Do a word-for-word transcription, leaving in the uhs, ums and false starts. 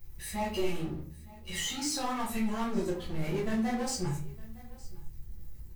Fair game. If she saw nothing wrong with the play, then there was nothing.